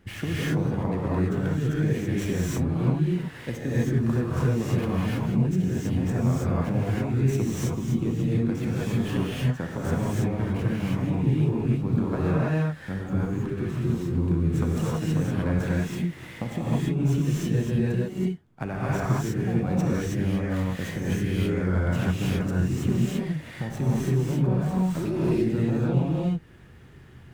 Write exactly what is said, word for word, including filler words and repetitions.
Chaud, on est pour les est-ce que vous êtes prêts à voir est-ce qu'il y a des ça va changer, c'est compliqué, parce que la même chose, ça va forcément faire un niveau au niveau de l'arrière, avec le de sortir là-dessus. Ensuite, on fait ici s'il a été adapté à la race, est-ce que c'est un peu d'indication. Pensez aussi aux enfants, les abandons.